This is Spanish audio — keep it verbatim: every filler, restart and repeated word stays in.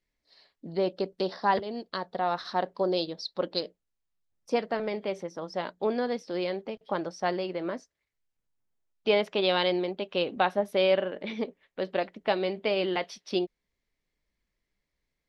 de que te jalen a trabajar con ellos, porque ciertamente es eso, o sea, uno de estudiante cuando sale y demás, tienes que llevar en mente que vas a ser pues prácticamente la chichinga